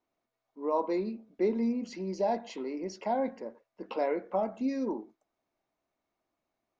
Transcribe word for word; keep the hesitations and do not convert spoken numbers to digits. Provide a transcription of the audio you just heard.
Robbie believes he's actually his character, the cleric Pardieu.